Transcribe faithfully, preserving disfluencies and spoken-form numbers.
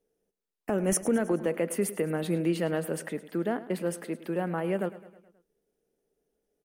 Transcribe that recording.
El més conegut d'aquests sistemes indígenes d'escriptura és l'escriptura maia del